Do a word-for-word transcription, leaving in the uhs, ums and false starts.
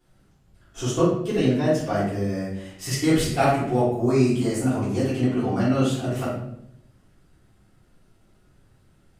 Σωστό, κοίτα, γενικά έτσι πάει. Και στη σκέψη κάποιου που ακούει και στεναχωριέται και είναι πληγωμένος, αντιφα...